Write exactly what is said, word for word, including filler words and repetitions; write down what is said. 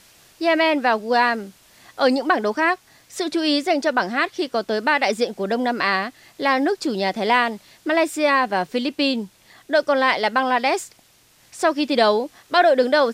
Yemen và Guam. Ở những bảng đấu khác, sự chú ý dành cho bảng H khi có tới ba đại diện của Đông Nam Á là nước chủ nhà Thái Lan, Malaysia và Philippines. Đội còn lại là Bangladesh. Sau khi thi đấu, ba đội đứng đầu